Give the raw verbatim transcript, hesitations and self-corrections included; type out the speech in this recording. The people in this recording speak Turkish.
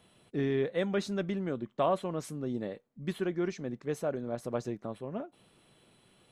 Ee, en başında bilmiyorduk. Daha sonrasında yine bir süre görüşmedik vesaire üniversite başladıktan sonra.